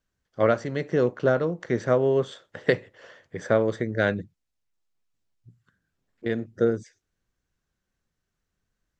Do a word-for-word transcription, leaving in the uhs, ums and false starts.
Ahora sí me quedó claro que esa voz, esa voz engaña. Entonces,